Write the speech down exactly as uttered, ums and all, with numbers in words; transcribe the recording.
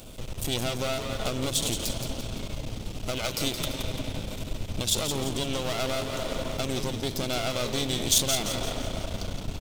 في هذا المسجد العتيق. نسأله جل وعلا أن يثبتنا على دين الإسلام